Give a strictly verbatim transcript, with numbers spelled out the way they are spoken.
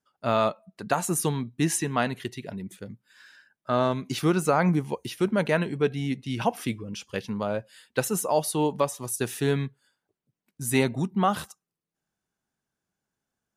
Äh, das ist so ein bisschen meine Kritik an dem Film. Ähm, ich würde sagen, wir, ich würde mal gerne über die, die Hauptfiguren sprechen, weil das ist auch so was, was der Film sehr gut macht.